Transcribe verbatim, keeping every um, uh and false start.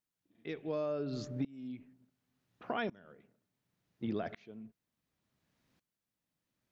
it was the primary election